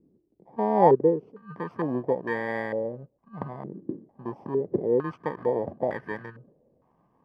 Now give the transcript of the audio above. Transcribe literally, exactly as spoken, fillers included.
Oh, that's, that's how you got the, uh, the C F O. I always thought that was part of your name.